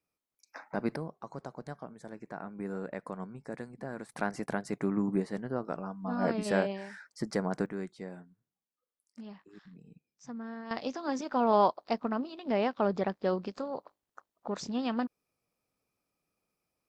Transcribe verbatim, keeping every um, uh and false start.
Tapi tuh aku takutnya kalau misalnya kita ambil ekonomi, kadang kita harus transit-transit dulu. Biasanya tuh agak lama, Oh nggak iya, bisa iya. sejam atau dua jam. Iya. Ini. Sama itu nggak sih kalau ekonomi ini nggak ya kalau jarak jauh gitu kursinya nyaman?